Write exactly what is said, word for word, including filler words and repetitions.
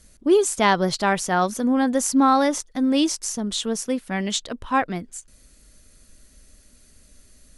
We established ourselves in one of the smallest and least sumptuously furnished apartments.